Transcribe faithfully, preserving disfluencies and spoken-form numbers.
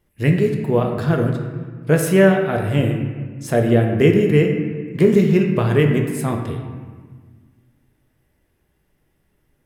ᱨᱮᱸᱜᱮᱡ ᱠᱚᱣᱟᱜ ᱜᱷᱟᱨᱚᱸᱡᱽ ᱨᱟᱹᱥᱤᱭᱟᱹ ᱟᱨ ᱦᱮᱸ ᱥᱟᱹᱨᱤᱭᱟᱱ ᱰᱮᱨᱤ ᱨᱮ ᱜᱤᱞᱰᱦᱤᱞ ᱵᱟᱦᱨᱮ ᱢᱤᱫ ᱥᱟᱣᱛᱮ